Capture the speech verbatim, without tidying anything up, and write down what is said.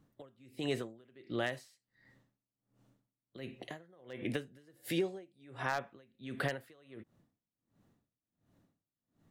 or do you think it's a little bit less? Like, I don't know, like, does, does it feel like you have, like, you kind of feel like you're